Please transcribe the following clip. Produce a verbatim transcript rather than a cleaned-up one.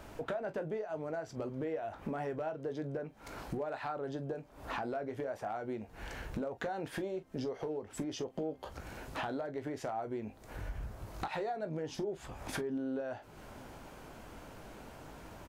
وكانت البيئة مناسبة، البيئة ما هي باردة جدا ولا حارة جدا، حنلاقي فيها ثعابين. لو كان في جحور في شقوق حنلاقي فيه ثعابين. احيانا بنشوف في